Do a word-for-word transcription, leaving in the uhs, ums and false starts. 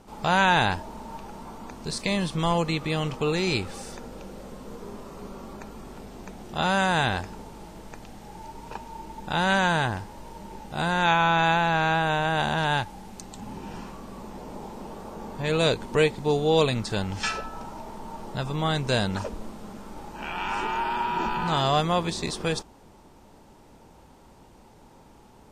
Ah! This game's mouldy beyond belief. Ah! Ah! Ah! Hey look, breakable Wallington. Never mind then. No, I'm obviously supposed to...